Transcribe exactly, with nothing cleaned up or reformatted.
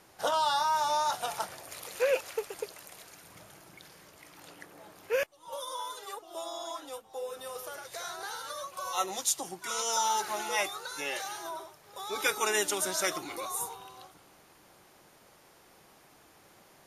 あのもうちょっと補強を考えてもう一回これで挑戦したいと思います。